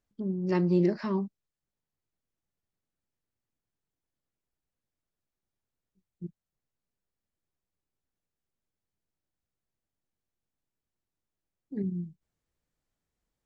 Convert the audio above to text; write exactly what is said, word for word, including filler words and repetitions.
Ừ, làm gì nữa không? Ừ.